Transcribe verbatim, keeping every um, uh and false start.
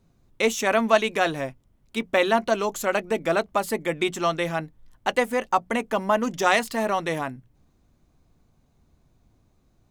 ਇਹ ਸ਼ਰਮ ਵਾਲੀ ਗੱਲ ਹੈ ਕਿ ਪਹਿਲਾਂ ਤਾਂ ਲੋਕ ਸੜਕ ਦੇ ਗਲਤ ਪਾਸੇ ਗੱਡੀ ਚਲਾਉਂਦੇ ਹਨ ਅਤੇ ਫਿਰ ਆਪਣੇ ਕੰਮਾਂ ਨੂੰ ਜਾਇਜ਼ ਠਹਿਰਾਉਂਦੇ ਹਨ।